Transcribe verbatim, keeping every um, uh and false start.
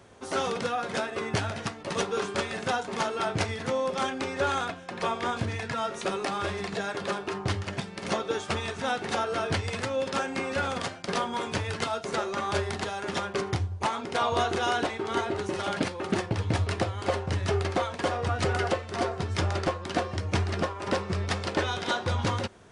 سوداگرینا خودش میزد ملوی روغنی را با من میداد سلای جرمن خودش میزد ملوی روغنی را با من میداد سلای جرمن هم تا وزالی مد استارو